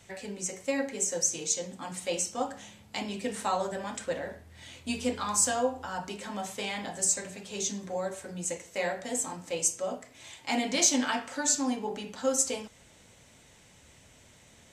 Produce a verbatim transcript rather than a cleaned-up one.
American Music Therapy Association on Facebook, and you can follow them on Twitter. You can also uh, become a fan of the Certification Board for Music Therapists on Facebook. In addition, I personally will be posting